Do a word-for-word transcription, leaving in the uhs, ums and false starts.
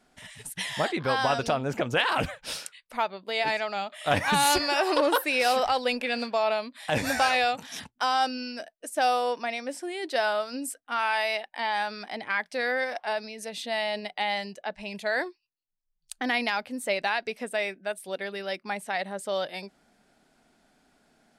Might be built um, by the time this comes out. Probably. I don't know. Um, we'll see. I'll, I'll link it in the bottom, in the bio. Um, so my name is Talia Jones. I am an actor, a musician, and a painter. And I now can say that because I that's literally like my side hustle in